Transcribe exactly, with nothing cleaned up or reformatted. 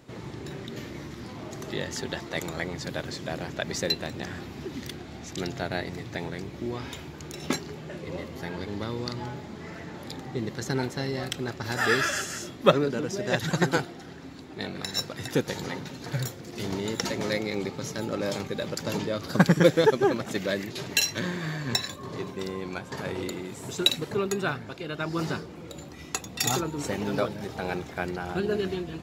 Dia sudah tengleng, saudara-saudara, tak bisa ditanya. Sementara ini tengleng kuah, ini tengleng bawang. Ini pesanan saya, kenapa habis? Bang, saudara-saudara. Memang bapak itu tengleng. Ini tengleng yang dipesan oleh orang tidak bertanggung jawab. Masih banyak. Ini Mas Ais. Betul antum sah, pakai ada tambuhan sah. Betul antum. Sendok di tangan kanan.